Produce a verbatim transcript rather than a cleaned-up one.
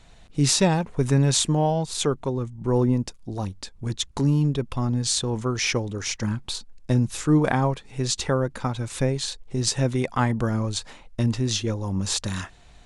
He sat within a small circle of brilliant light which gleamed upon his silver shoulder-straps, and threw out his terracotta face, his heavy eyebrows, and his yellow mustache.